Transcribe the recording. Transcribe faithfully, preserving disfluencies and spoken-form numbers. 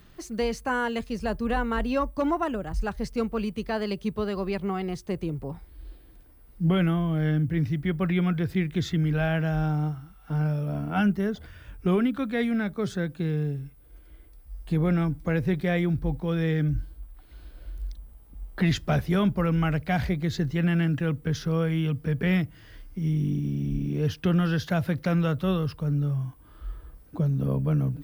De esta legislatura, Mario, ¿cómo valoras la gestión política del equipo de gobierno en este tiempo? Bueno, en principio podríamos decir que similar a, a antes. Lo único que hay una cosa que, que, bueno, parece que hay un poco de crispación por el marcaje que se tienen entre el P S O E y el P P, y esto nos está afectando a todos cuando... cuando bueno,